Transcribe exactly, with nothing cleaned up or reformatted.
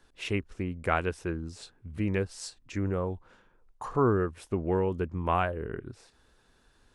shapely goddesses, Venus, Juno, curves the world admires.